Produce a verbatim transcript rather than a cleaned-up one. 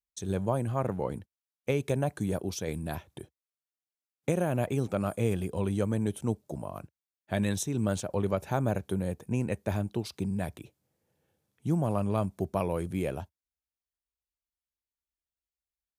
sille vain harvoin, eikä näkyjä usein nähty. Eräänä iltana Eeli oli jo mennyt nukkumaan. Hänen silmänsä olivat hämärtyneet niin, että hän tuskin näki. Jumalan lamppu paloi vielä.